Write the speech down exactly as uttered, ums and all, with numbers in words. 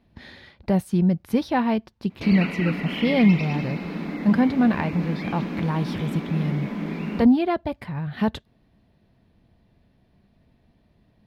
dass sie mit Sicherheit die Klimaziele verfehlen werde, dann könnte man eigentlich auch gleich resignieren. Denn jeder Bäcker hat